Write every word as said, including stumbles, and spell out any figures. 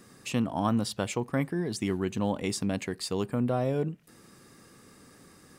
On the special cranker is the original asymmetric silicone diode.